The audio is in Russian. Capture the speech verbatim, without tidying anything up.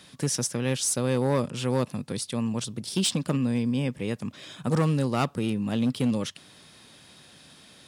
ты составляешь своего животного. То есть он может быть хищником, но имея при этом огромные лапы и маленькие ножки.